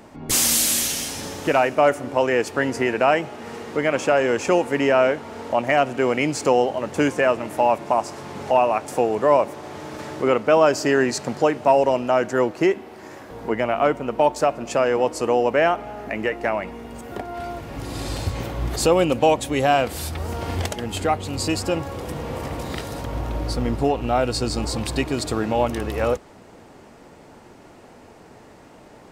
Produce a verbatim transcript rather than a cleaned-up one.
G'day, Bo from Polyair Springs here today. We're going to show you a short video on how to do an install on a two thousand five plus Hilux four-wheel drive. We've got a Bello Series complete bolt-on no drill kit. We're going to open the box up and show you what's it all about and get going. So in the box we have your instruction system, some important notices and some stickers to remind you that